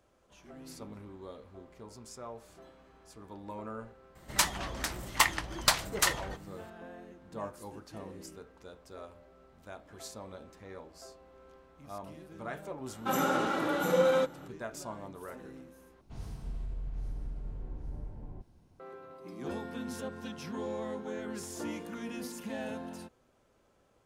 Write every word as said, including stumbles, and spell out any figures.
Someone who uh, who kills himself, sort of a loner. All of the dark overtones that that uh, that persona entails. Um, but I felt it was really important to put that song on the record. He opens up the drawer where a secret is kept.